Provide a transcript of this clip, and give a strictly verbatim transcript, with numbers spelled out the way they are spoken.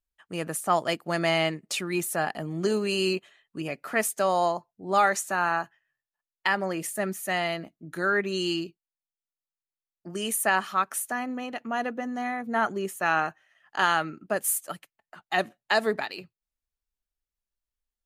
We had the Salt Lake women, Teresa and Louie. We had Crystal, Larsa, Emily Simpson, Gertie, Lisa Hochstein made it might have been there, not Lisa, um, but like ev- everybody.